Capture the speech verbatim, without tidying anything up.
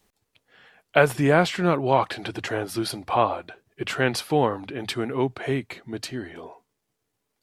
As the astronaut walked into the translucent pod, it transformed into an opaque material.